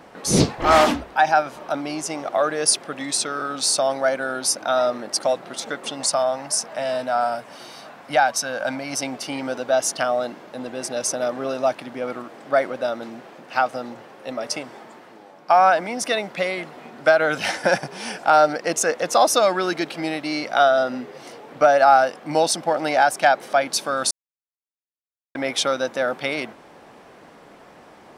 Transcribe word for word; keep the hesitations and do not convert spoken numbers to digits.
Um, I have amazing artists, producers, songwriters. Um, it's called Prescription Songs, and uh, yeah, it's an amazing team of the best talent in the business, and I'm really lucky to be able to write with them and have them in my team. Uh, it means getting paid better. um, it's a, it's also a really good community, um, but uh, most importantly, ASCAP fights for to make sure that they're paid.